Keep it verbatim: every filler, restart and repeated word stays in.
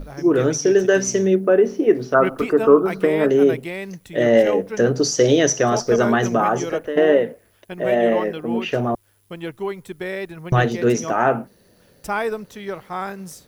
segurança eles devem ser meio parecidos, sabe? Porque todos têm ali é, tanto senhas, que é umas coisas mais básicas, até, é, como chama lá, de dois dados. Tie them to your hands